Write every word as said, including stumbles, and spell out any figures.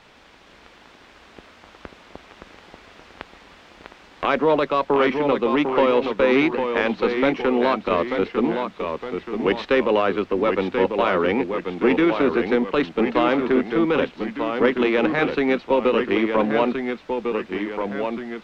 Hydraulic operation Hydraulic of the recoil spade recoil and suspension lockout system, lockout system, which stabilizes the weapon for firing, reduces its emplacement time to two minutes, greatly enhancing its mobility from one